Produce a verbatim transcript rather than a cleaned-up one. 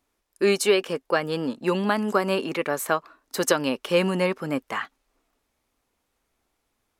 의주의 객관인 용만관에 이르러서 조정에 계문을 보냈다.